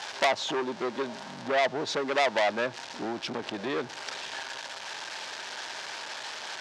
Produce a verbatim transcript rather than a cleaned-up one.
passou ali, porque ele gravou sem gravar, né? O último aqui dele.